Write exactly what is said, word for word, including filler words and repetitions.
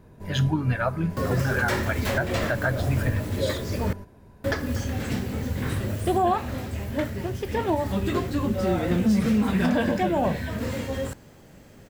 És vulnerable a una gran varietat d'atacs diferents. 뜨거워? 좀 진짜 먹어. 어, 뜨겁, 뜨겁지. 왜냐면 지금 나가. 진짜 먹어.